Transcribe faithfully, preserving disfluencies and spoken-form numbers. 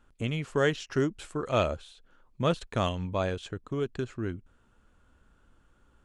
Any fresh troops for us must come by a circuitous route.